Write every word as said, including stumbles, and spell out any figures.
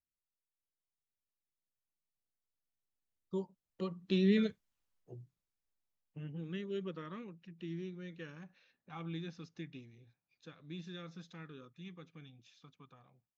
तो तो टीवी में। हम्म, नहीं वही बता रहा हूँ कि टीवी में क्या है। आप लीजिए सस्ती टीवी, बीस हजार से स्टार्ट हो जाती है, पचपन इंच, सच बता रहा हूँ।